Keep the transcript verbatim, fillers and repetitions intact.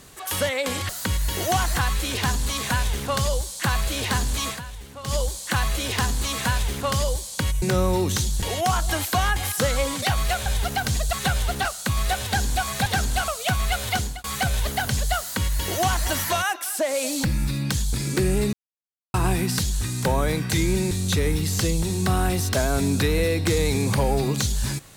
Say what hotty hotty hot ho, hotty hotty hot ho, hotty hotty hot ho. Knows what the fuck say. What the fuck say. Big eyes pointing, chasing mice and digging holes.